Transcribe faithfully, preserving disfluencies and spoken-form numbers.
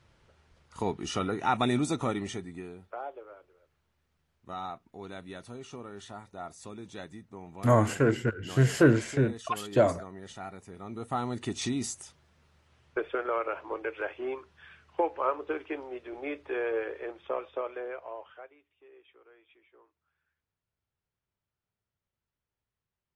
خب انشالله اولین روز کاری میشه دیگه. بله بله بله. و اولویت‌های شورای شهر در سال جدید به عنوان شورای اسلامی شهر تهران بفرمایید که چیست؟ بسم الله الرحمن الرحیم. خب همونطور که میدونید امسال سال آخری که شورای ششم